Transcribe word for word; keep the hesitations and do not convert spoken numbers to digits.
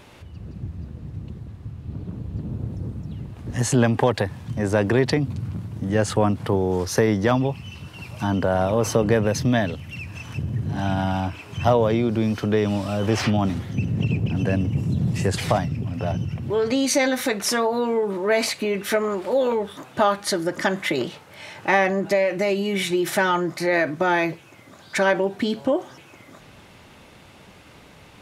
Eslempote is a greeting. You just want to say jambo and uh, also get the smell. Uh, how are you doing today, uh, this morning? And then she's fine with that. Well, these elephants are all rescued from all parts of the country, and uh, they're usually found uh, by tribal people.